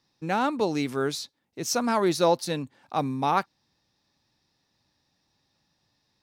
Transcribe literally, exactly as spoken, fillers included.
non-believers, it somehow results in a mock